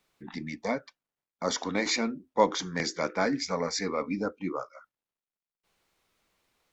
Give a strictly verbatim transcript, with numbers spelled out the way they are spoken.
En intimitat, es coneixen pocs més detalls de la seva vida privada.